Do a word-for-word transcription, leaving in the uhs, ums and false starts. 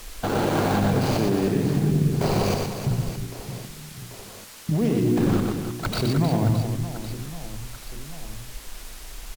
Oui, absolument.